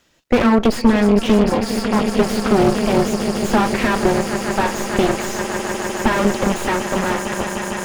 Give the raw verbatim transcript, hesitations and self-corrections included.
The oldest known genus of this group is Sarcabus vaspes, found in South America.